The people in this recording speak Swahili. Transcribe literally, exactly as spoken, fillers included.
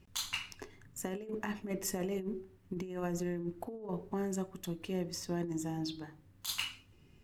Salim Ahmed Salim ndiye waziri mkuu wa kwanza kutokea visiwani Zanzibar.